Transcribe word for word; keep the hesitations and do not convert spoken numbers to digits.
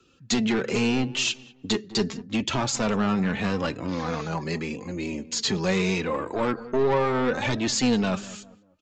Did your age, did, did you toss that around in your head like, oh, I don't know, maybe maybe it's too late, or or or had you seen enough